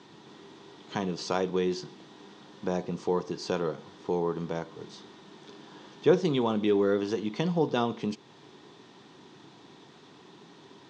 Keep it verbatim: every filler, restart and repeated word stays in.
kind of sideways, back and forth, et cetera, forward and backwards. The other thing you want to be aware of is that you can hold down control